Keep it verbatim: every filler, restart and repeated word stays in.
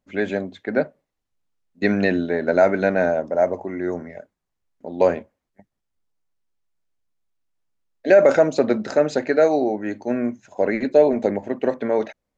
ليجندز كده. دي من ال- الالعاب اللي انا بلعبها كل يوم يعني، والله. لعبة خمسة ضد خمسة كده، وبيكون في خريطة وانت المفروض تروح تموت